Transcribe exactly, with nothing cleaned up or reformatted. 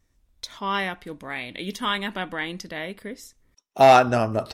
tie up your brain. Are you tying up our brain today, Chris? Uh, no, I'm not